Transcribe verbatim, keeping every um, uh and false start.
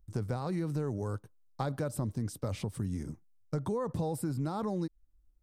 the value of their work, I've got something special for you. Agorapulse is not only